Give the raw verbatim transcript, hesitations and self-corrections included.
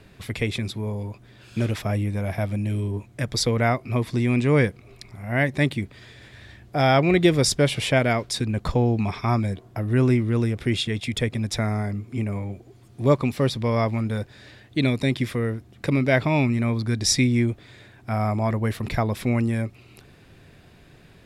Notifications will notify you that I have a new episode out, and hopefully you enjoy it. All right, thank you. Uh, I want to give a special shout out to Nicole Muhammad. I really, really appreciate you taking the time. You know, welcome. First of all, I wanted to, you know, thank you for coming back home. You know, it was good to see you um, all the way from California.